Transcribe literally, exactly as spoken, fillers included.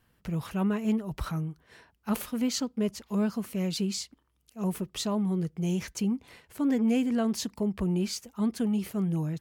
programma en opgang, afgewisseld met orgelversies over Psalm honderdnegentien van de Nederlandse componist Antonie van Noort.